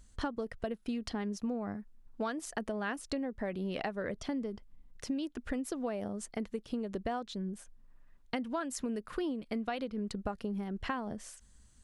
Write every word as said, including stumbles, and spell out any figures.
public but a few times more, once at the last dinner party he ever attended, to meet the Prince of Wales and the King of the Belgians, and once when the Queen invited him to Buckingham Palace.